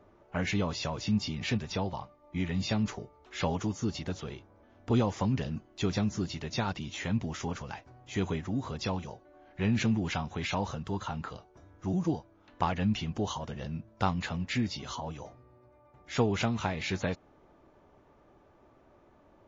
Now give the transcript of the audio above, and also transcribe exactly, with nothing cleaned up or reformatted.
而是要小心谨慎的交往，与人相处，守住自己的嘴，不要逢人就将自己的家底全部说出来，学会如何交友，人生路上会少很多坎坷。如若把人品不好的人当成知己好友，受伤害是在